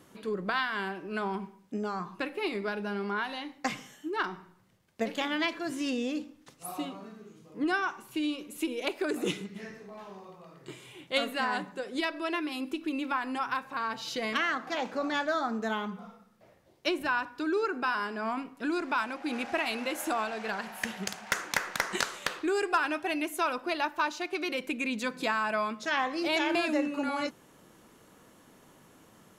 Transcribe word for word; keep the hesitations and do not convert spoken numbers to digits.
Turbano? No. Perché mi guardano male? No. Perché non è così? Sì. No, sì, sì, è così. Esatto. Okay. Gli abbonamenti quindi vanno a fasce. Ah, ok, come a Londra. Esatto, l'urbano, l'urbano quindi prende solo, grazie. L'urbano prende solo quella fascia che vedete grigio chiaro. Cioè all'interno del comune.